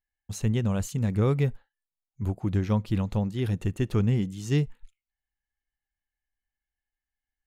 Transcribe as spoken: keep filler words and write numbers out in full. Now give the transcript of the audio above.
enseignait dans la synagogue. Beaucoup de gens qui l'entendirent étaient étonnés et disaient